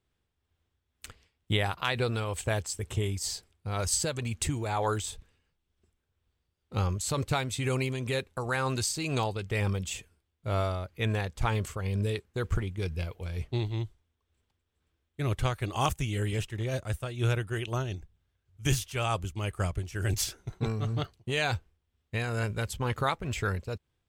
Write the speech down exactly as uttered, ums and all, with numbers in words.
Yeah, I don't know if that's the case. Uh, seventy-two hours. Um, sometimes you don't even get around to seeing all the damage uh, in that time frame. They, they're pretty good that way. Mm-hmm. You know, talking off the air yesterday, I, I thought you had a great line. This job is my crop insurance. Mm-hmm. Yeah. Yeah, that, that's my crop insurance. That,